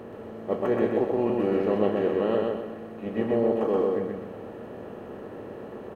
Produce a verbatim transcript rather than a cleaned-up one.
après les propos de Jean-Marc Germain qui démontrent une